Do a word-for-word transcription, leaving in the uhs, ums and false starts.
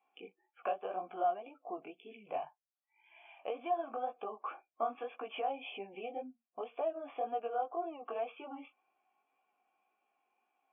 в котором плавали кубики льда. Сделав глоток, он со скучающим видом уставился на белокурую красивую